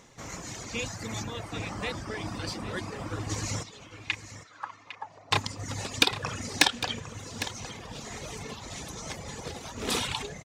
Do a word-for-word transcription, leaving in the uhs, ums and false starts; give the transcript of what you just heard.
Cake to my motherfucking death break. That's your birthday.